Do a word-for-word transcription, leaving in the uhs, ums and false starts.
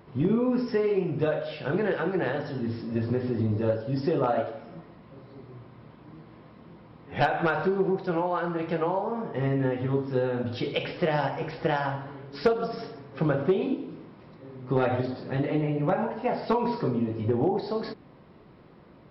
You say in Dutch, I'm gonna I'm gonna answer this this message in Dutch. You say like, hij heeft mij toegevoegd aan alle andere kanalen en uh, je wilt uh, een beetje extra extra subs voor mijn theme. Cool, like just, en en en wat maakt jij? Songs community, de WoW songs.